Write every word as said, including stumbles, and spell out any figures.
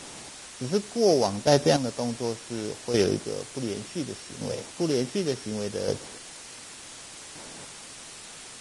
只是过往在这样的动作是会有一个不连续的行为，不连续的行为的